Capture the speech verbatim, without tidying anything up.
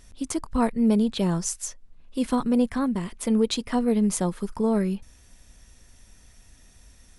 He took part in many jousts. He fought many combats in which he covered himself with glory.